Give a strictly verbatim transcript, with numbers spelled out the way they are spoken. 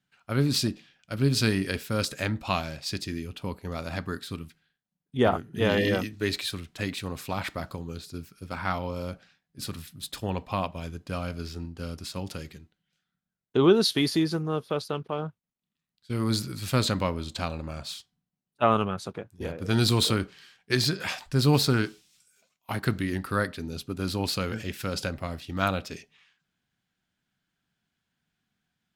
I believe it's, a, I believe it's a, a first empire city that you're talking about. The Hebrew sort of, yeah, you know, yeah, yeah. It basically sort of takes you on a flashback almost of, of how uh, it sort of was torn apart by the divers and uh, the Soul Taken. Who were the species in the first empire? So it was the first empire was a Talon Amass. Talon Amass, okay. Yeah, yeah, but yeah. then there's also is there's also I could be incorrect in this, but there's also a first empire of humanity.